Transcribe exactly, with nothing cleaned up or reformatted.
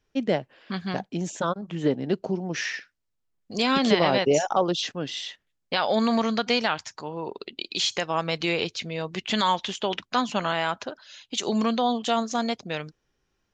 İyi de Hı hı. ya insan düzenini kurmuş. Yani İki vadeye evet. alışmış. Ya onun umurunda değil artık, o iş devam ediyor etmiyor. Bütün alt üst olduktan sonra hayatı hiç umurunda olacağını zannetmiyorum.